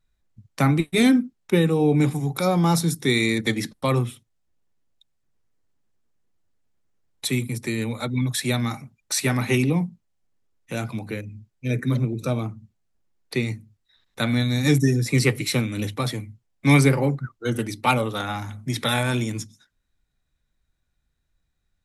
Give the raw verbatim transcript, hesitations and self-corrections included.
También, pero me enfocaba más este de disparos. Sí, este, había uno que se llama, que se llama Halo. Era como que era el que más me gustaba. Sí. También es de ciencia ficción en el espacio. No es de rol, pero es de disparos, a disparar a aliens.